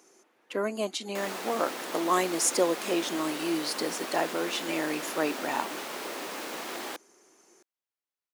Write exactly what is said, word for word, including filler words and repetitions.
During engineering work, the line is still occasionally used as a diversionary freight route.